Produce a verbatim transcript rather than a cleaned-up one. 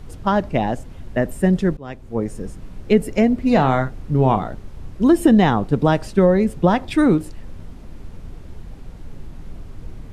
podcast that center Black voices. It's N P R Noir. Listen now to Black Stories, Black Truths,